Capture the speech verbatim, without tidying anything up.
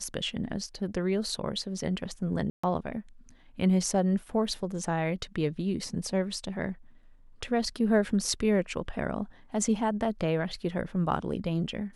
suspicion as to the real source of his interest in Linda Oliver, in his sudden forceful desire to be of use and service to her, to rescue her from spiritual peril as he had that day rescued her from bodily danger.